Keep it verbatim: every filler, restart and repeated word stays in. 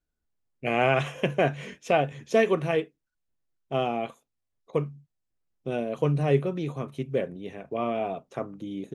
อ่าใช่ใช่คนไทยอ่าคนเอ่อคนไทยก็มีความคิดแบบนี้ฮะว่าทำดี